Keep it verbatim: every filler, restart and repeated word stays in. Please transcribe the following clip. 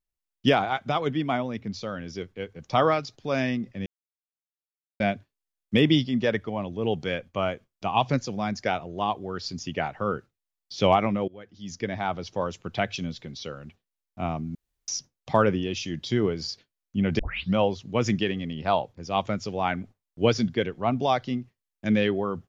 Yeah, that would be my only concern is if, if Tyrod's playing and that maybe he can get it going a little bit, but the offensive line's got a lot worse since he got hurt. So I don't know what he's going to have as far as protection is concerned. Um, part of the issue, too, is, you know, Davis Mills wasn't getting any help. His offensive line wasn't good at run blocking, and they were